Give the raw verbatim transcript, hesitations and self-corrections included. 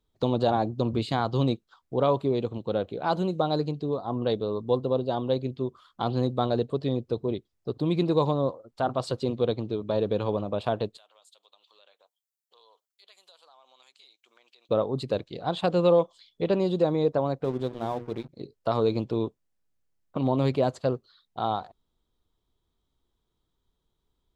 তোমরা যারা একদম বেশি আধুনিক, ওরাও কেউ এরকম করে আর কি। আধুনিক বাঙালি কিন্তু আমরাই বল- বলতে পারো যে আমরাই কিন্তু আধুনিক বাঙালির প্রতিনিধিত্ব করি। তো তুমি কিন্তু কখনো চার পাঁচটা চেন পরে কিন্তু বাইরে বের হবে না, বা শার্টের চার পাঁচটা বোতাম খোলা রাখা। তো এটা কিন্তু আসলে আমার মনে হয় কি একটু মেনটেন করা উচিত আর কি। আর সাথে ধরো এটা নিয়ে যদি আমি তেমন একটা অভিযোগ নাও করি, এ, তাহলে কিন্তু আমার মনে হয় কি আজকাল